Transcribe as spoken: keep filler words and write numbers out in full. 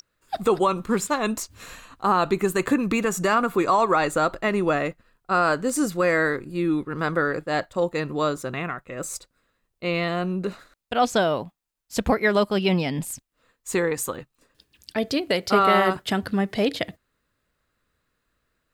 the one percent, uh, because they couldn't beat us down if we all rise up. Anyway, uh, this is where you remember that Tolkien was an anarchist. And... But also, support your local unions. Seriously. I do. They take uh, a chunk of my paycheck.